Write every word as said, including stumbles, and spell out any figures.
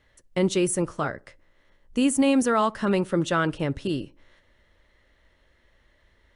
and Jason Clark. These names are all coming from John Campea.